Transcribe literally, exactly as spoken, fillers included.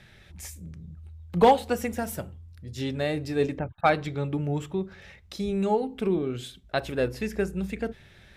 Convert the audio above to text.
Gosto da sensação de, né, de ele estar fadigando o músculo, que em outras atividades físicas não fica